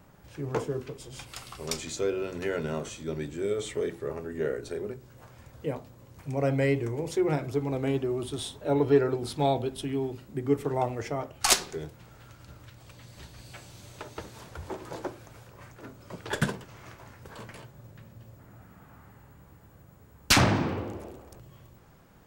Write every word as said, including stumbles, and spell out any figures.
See where Sarah puts us. Well, when she sighted in here now, she's going to be just right for one hundred yards. Hey, buddy? Yeah. And what I may do, we'll see what happens. And what I may do is just elevate her a little small bit so you'll be good for a longer shot. Okay.